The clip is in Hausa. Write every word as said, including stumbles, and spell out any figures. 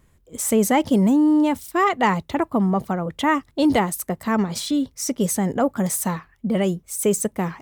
sai zakin nan ya faɗa tarkon mafarauta inda suka kama shi suke son ɗaukarsa da rai sai suka